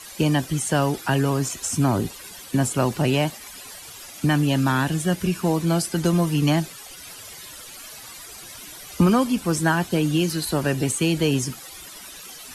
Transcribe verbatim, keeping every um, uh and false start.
je napisal Alojz Snoj. Naslov pa je Nam je mar za prihodnost domovine? Mnogi poznate Jezusove besede iz